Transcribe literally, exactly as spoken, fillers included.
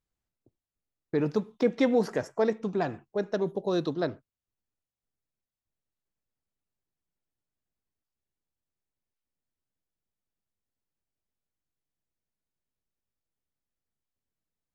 Pero tú, ¿qué, qué buscas? ¿Cuál es tu plan? Cuéntame un poco de tu plan.